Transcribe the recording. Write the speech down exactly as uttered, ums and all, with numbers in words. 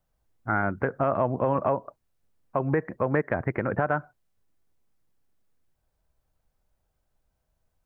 À, tức, ờ, ông, ông ông ông biết ông biết cả thiết kế nội thất á?